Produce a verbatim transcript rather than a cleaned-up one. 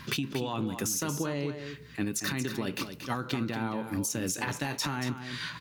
people on like a subway, and it's kind of like darkened out and says, at that time,